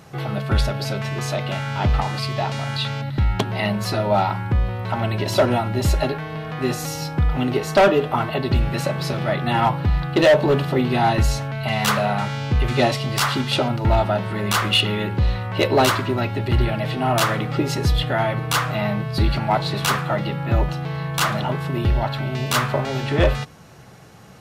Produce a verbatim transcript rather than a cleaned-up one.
from the first episode to the second. I promise you that much. And so uh, I'm going to get started on this edit. This I'm going to get started on editing this episode right now. Get it uploaded for you guys, and uh, if you guys can just keep showing the love, I'd really appreciate it. Hit like if you like the video, and if you're not already, please hit subscribe, and so you can watch this drift car get built, and then hopefully watch me in Formula Drift.